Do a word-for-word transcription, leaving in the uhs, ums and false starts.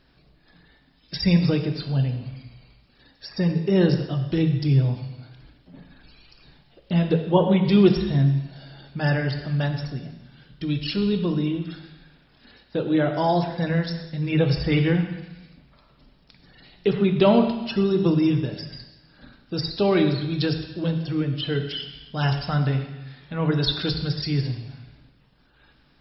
seems like it's winning. Sin is a big deal. And what we do with sin matters immensely. Do we truly believe that we are all sinners in need of a Savior? If we don't truly believe this, the stories we just went through in church last Sunday and over this Christmas season,